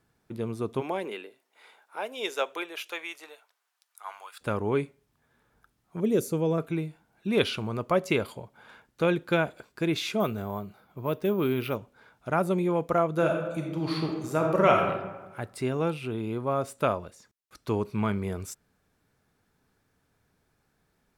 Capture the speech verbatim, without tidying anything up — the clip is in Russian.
людям затуманили. Они и забыли, что видели. А мой второй в лес уволокли, лешему на потеху. Только крещеный он, вот и выжил. Разум его, правда, и душу забрали, а тело живо осталось. В тот момент